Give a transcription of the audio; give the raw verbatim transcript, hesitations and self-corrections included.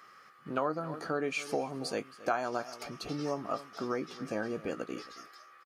Northern Kurdish forms a dialect continuum of great variability.